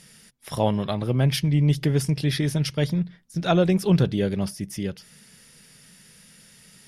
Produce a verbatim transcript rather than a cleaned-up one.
Frauen und andere Menschen, die nicht gewissen Klischees entsprechen, sind allerdings unterdiagnostiziert.